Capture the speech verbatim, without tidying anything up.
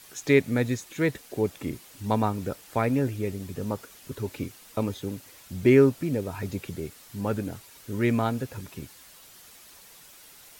State magistrate ꯀꯣꯔꯠꯀꯤ ꯃꯃꯥꯡꯗ ꯐꯥꯏꯅꯦꯜ ꯍꯤꯌꯔꯤꯡꯒꯤꯗꯃꯛ ꯄꯨꯊꯣꯛꯈꯤ ꯑꯃꯁꯨꯡ ꯕꯦꯜ ꯄꯤꯅꯕ ꯍꯥꯏꯖꯈꯤꯗꯦ, ꯃꯗꯨꯅ ꯔꯤꯃꯥꯟꯗꯗ ꯊꯝꯈꯤ꯫